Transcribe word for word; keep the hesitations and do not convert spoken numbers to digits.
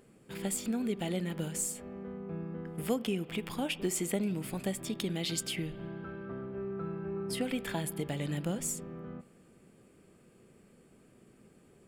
fascinant des baleines à bosse. Voguez au plus proche de ces animaux fantastiques et majestueux. Sur les traces des baleines à bosse,